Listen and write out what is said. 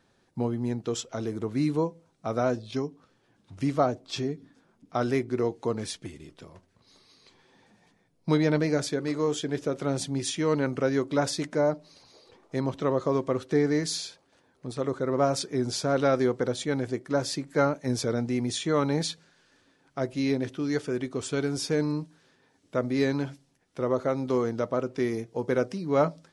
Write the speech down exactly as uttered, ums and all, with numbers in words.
movimientos allegro vivo, adagio, vivace, allegro con espíritu. Muy bien, amigas y amigos, en esta transmisión en Radio Clásica hemos trabajado para ustedes Gonzalo Gervás en Sala de Operaciones de Clásica en Sarandí, Misiones. Aquí en estudio Federico Sørensen, también trabajando en la parte operativa